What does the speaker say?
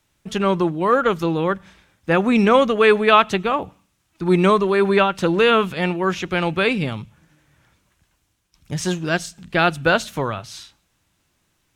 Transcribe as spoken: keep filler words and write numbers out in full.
to know the word of the Lord, that we know the way we ought to go, that we know the way we ought to live and worship and obey him. This is, that's God's best for us.